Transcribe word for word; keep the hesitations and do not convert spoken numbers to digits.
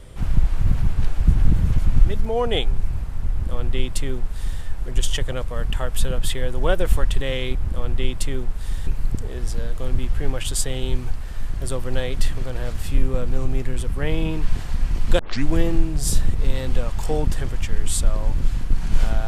Mid-morning on day two. We're just checking up our tarp setups here. The weather for today on day two is uh, going to be pretty much the same as overnight. We're going to have a few uh, millimeters of rain, gusty winds, and uh, cold temperatures. So. Uh,